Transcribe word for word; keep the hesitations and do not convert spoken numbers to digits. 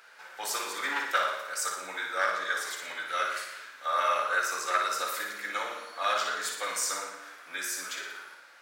possamos limitar essa comunidade e essas comunidades a essas áreas a fim de que não haja expansão nesse sentido.